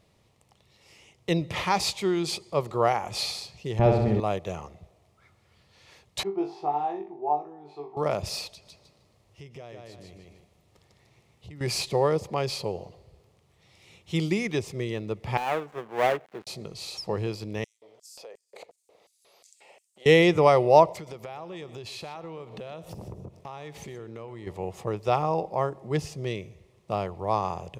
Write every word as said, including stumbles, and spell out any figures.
In pastures of grass, he has me lie down. To beside waters of rest, he guides me. He restoreth my soul. He leadeth me in the paths of righteousness for his name's sake. Yea, though I walk through the valley of the shadow of death, I fear no evil, for thou art with me, thy rod